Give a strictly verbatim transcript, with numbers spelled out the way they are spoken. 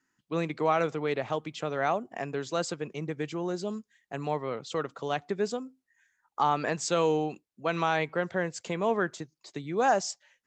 willing to go out of their way to help each other out, and there's less of an individualism and more of a sort of collectivism. Um, and so when my grandparents came over to, to the U S,